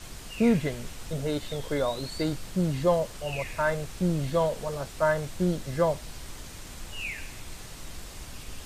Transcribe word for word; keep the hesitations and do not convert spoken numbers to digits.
Pigeon in Haitian Creole. You say pigeon one more time, pigeon one last time, pigeon.